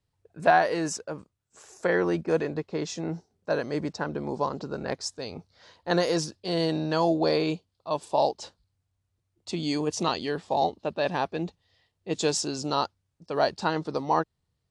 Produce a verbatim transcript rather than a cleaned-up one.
that is a fairly good indication that it may be time to move on to the next thing. And it is in no way a fault to you. It's not your fault that that happened. It just is not the right time for the market.